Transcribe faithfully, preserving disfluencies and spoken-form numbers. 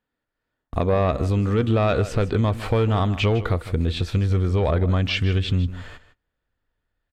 Aber so ein Riddler ist halt immer voll nah am Joker, finde ich. Das finde ich sowieso allgemein schwierig, einen